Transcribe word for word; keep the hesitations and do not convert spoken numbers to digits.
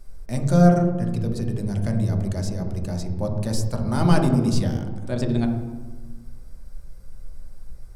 Anchor, dan kita bisa didengarkan di aplikasi-aplikasi podcast ternama di Indonesia. Kita bisa didengar